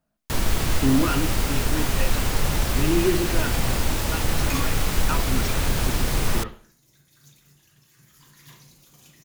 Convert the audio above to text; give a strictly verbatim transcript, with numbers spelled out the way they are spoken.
In one, we agreed that many years ago, that was my alchemist.